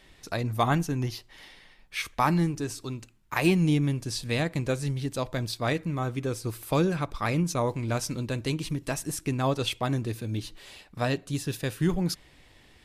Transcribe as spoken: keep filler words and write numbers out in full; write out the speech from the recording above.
Ein wahnsinnig spannendes und einnehmendes Werk, in das ich mich jetzt auch beim zweiten Mal wieder so voll hab reinsaugen lassen, und dann denke ich mir, das ist genau das Spannende für mich, weil diese Verführungs